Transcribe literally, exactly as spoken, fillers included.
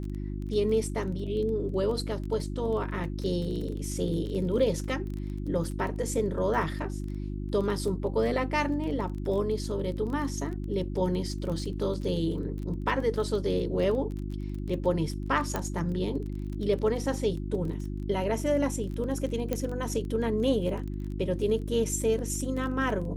Tienes también huevos que has puesto a que se endurezcan, los partes en rodajas, tomas un poco de la carne, la pones sobre tu masa, le pones trocitos de, un par de trozos de huevo, le pones pasas también y le pones aceitunas. La gracia de la aceituna es que tiene que ser una aceituna negra, pero tiene que ser sin amargo,